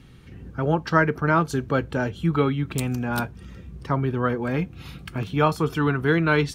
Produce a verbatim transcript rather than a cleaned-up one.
I won't try to pronounce it, but uh, Hugo, you can uh, tell me the right way. Uh, he also threw in a very nice